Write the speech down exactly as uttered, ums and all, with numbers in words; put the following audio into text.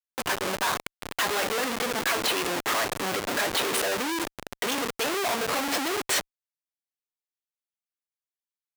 as in that have like loads of different countries and sites in different countries. So are these, are these a thing on the continent?